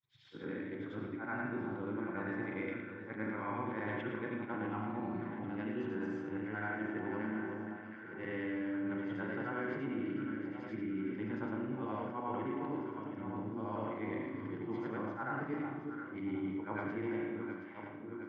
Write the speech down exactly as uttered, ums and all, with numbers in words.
Eh, eso sí, antes justo me parece que el trabajo que ha hecho Kevin Abogán con, con Genesis es, es realmente bueno. Eh, me gustaría saber si, si tienes algún jugador favorito, algún jugador que, que tú juegas bastante y cuál sería.